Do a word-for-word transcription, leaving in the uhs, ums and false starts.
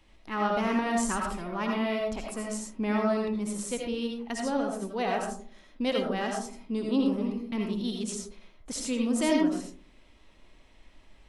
Alabama, South Carolina, Texas, Maryland, Mississippi, as well as the West, Middle West, New England, and the East, the stream was endless.